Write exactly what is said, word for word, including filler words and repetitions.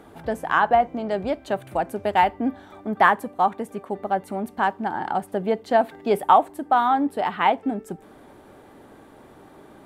das Arbeiten in der Wirtschaft vorzubereiten. Und dazu braucht es die Kooperationspartner aus der Wirtschaft, die es aufzubauen, zu erhalten und zu